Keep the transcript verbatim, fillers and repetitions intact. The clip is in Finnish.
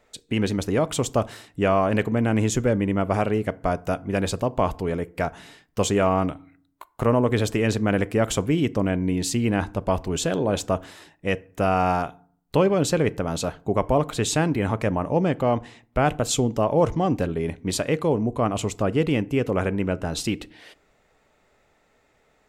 viimeisimmästä jaksosta, ja ennen kuin mennään niihin syvemmin, niin mä vähän riikäppään, että mitä niissä tapahtui, eli tosiaan kronologisesti ensimmäinen, eli jakso viitonen, niin siinä tapahtui sellaista, että toivoen selvittävänsä, kuka palkkasi Sandyn hakemaan Omegaa, Bad Batch suuntaa Ord Mantelliin, missä Echoon mukaan asustaa Jedien tietolähde nimeltään Sid.